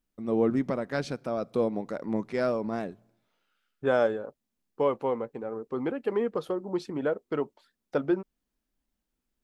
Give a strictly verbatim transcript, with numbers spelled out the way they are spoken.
Cuando volví para acá ya estaba todo moca- moqueado mal. Ya, ya. Puedo, puedo imaginarme. Pues mira que a mí me pasó algo muy similar, pero tal vez